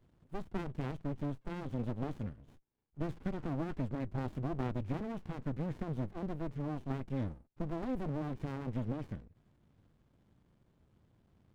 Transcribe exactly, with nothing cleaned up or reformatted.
This podcast reaches thousands of listeners. This critical work is made possible by the generous contributions of individuals like you who believe in World Challenge's mission.